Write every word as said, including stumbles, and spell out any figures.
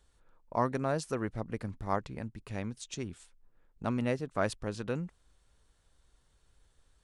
organized the Republican Party and became its chief, nominated vice president